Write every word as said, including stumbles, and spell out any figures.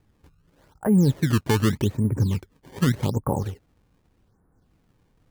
ꯑꯩ ꯉꯁꯤꯒꯤ ꯄ꯭ꯔꯖꯦꯟꯇꯦꯁꯟꯒꯤꯗꯃꯛ ꯁꯦꯝ ꯁꯥꯕ ꯀꯥꯎꯔꯦ꯫